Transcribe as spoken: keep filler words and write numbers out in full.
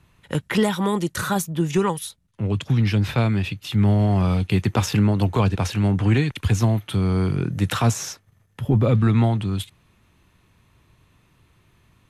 euh, clairement des traces de violence. On retrouve une jeune femme, effectivement, euh, qui a été partiellement, dont le corps a été partiellement brûlé, qui présente euh, des traces probablement de